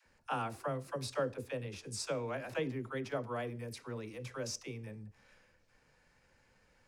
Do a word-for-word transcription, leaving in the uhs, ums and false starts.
uh, from from start to finish. And so I, I thought you did a great job writing it. It's really interesting and